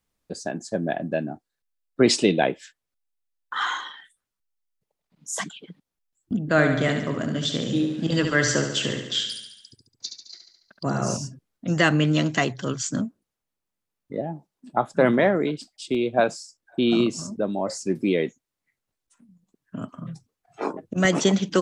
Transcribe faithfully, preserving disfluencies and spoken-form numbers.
sense him and then a priestly life. Second. Guardian of ano siya, Universal Church. Wow. Ang dami niyang titles, no? Yeah. After Mary, she has, he is uh-huh. the most revered. Uh-huh. Imagine he took